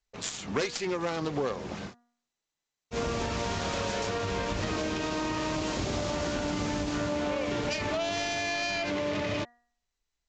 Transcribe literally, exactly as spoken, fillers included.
racing around the world.